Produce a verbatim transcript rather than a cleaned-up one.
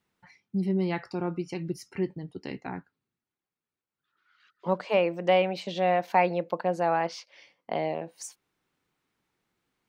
nie wiemy jak to robić, jak być sprytnym tutaj, tak? Okej, wydaje mi się, że fajnie pokazałaś e, w